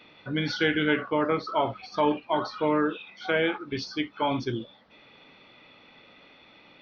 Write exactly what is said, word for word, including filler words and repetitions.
Administrative headquarters of South Oxfordshire District Council.